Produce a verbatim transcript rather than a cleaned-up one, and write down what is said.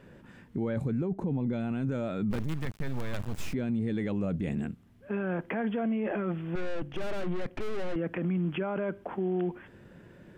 وياخذ لوكو ملقانا دا بديدة كل وياخذ شياني هي لقلها بينا كارجاني اف جارة يكي يكمين جارة كو